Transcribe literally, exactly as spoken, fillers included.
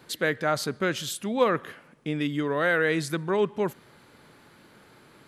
expect asset purchase to work in the euro area is the broad portfolio